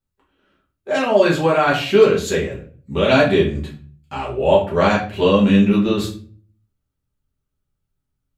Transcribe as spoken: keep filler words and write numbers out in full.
That always what I should have said, but I didn't. I walked right plumb into the